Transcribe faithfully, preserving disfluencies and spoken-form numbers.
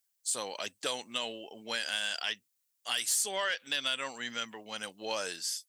So I don't know when uh, I I saw it, and then I don't remember when it was.